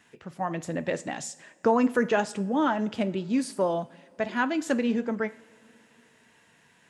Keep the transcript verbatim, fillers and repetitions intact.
performance in a business. Going for just one can be useful, but having somebody who can bring